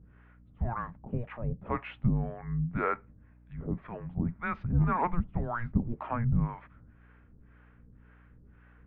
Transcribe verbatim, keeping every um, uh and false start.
sort of cultural touchstone that you have films like this, and there are other stories that will kind of